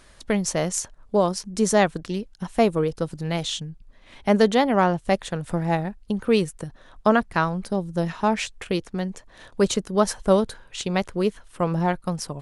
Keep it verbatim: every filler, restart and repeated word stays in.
The princess was deservedly a favorite of the nation, and the general affection for her increased on account of the harsh treatment which it was thought she met with from her consort.